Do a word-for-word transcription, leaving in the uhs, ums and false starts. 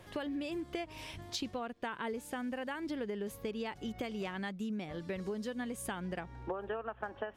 attualmente ci porta Alessandra D'Angelo dell'Osteria Italiana di Melbourne. Buongiorno Alessandra. Buongiorno Francesca